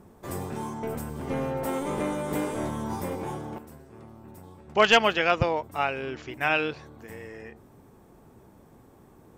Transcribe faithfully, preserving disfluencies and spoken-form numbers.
Pues ya hemos llegado al final de